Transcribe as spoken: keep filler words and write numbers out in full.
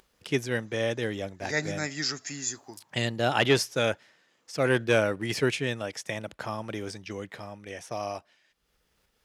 Kids are in bed, they were young back Я then. ненавижу физику. And uh, I just uh, started uh, researching like stand-up comedy. I was enjoyed comedy. I saw